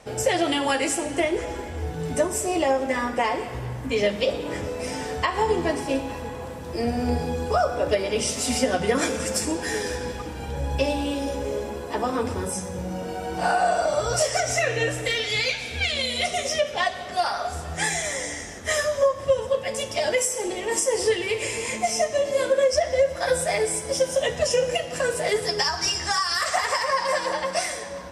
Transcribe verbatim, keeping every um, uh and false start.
Ça, j'en ai au moins des centaines. Danser lors d'un bal, déjà fait. Avoir une bonne fée. Mmh. Oh, papa est riche, suffira bien pour tout. Et avoir un prince. Oh, je ne sais vieille fille, j'ai pas de prince. Mon pauvre petit cœur esselé, là, ça gelé. Je ne deviendrai jamais princesse. Je serai toujours qu'une princesse de Mardi Gras.